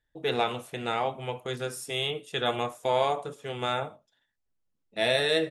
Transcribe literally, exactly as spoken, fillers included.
Lá no final, alguma coisa assim, tirar uma foto, filmar. É